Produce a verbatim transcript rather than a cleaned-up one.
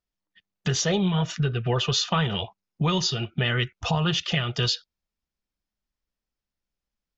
The same month the divorce was final, Wilson married Polish Countess